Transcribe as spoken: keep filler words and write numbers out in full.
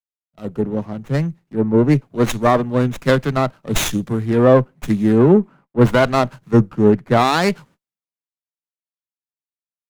Uh, Good Will Hunting, your movie, was Robin Williams' character not a superhero to you? Was that not the good guy?